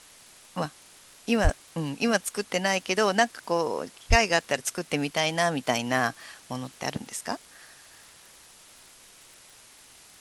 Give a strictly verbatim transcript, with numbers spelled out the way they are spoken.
ま、今うん、今作ってないけど、なんかこう、機会があったら作ってみたいなみたいなものってあるんですか？